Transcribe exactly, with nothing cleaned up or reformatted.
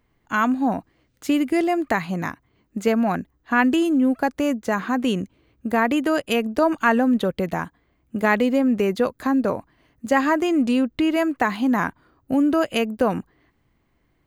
ᱟᱢ ᱦᱚᱸ ᱪᱤᱨᱜᱟᱹᱞ ᱮᱢ ᱛᱟᱦᱮᱸᱱᱟ ᱾ ᱡᱮᱢᱚᱱ ᱦᱟᱺᱰᱤ ᱧᱩ ᱠᱟᱛᱮ ᱡᱟᱦᱟᱸᱫᱤᱱ ᱜᱟᱹᱰᱤ ᱫᱚ ᱮᱠᱫᱚᱢ ᱟᱞᱚᱢ ᱡᱚᱴᱮᱫᱟ ᱾ ᱜᱟᱹᱰᱤ ᱨᱮᱢ ᱫᱮᱡᱚᱜ ᱠᱷᱟᱱ ᱫᱚ ᱡᱟᱦᱟᱸᱫᱤᱱ ᱰᱤᱭᱩᱴᱤ ᱨᱮᱢ ᱛᱟᱦᱮᱸᱱᱟ ᱩᱱᱫᱚ ᱮᱠᱫᱚᱢ